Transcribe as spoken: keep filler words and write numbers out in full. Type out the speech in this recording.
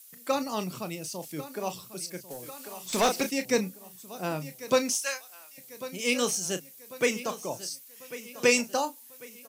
kan aangaan nie, is al vir jou krag beskikbaar. So wat beteken uh, Pinkster? In Engels is dit Pentecost. Penta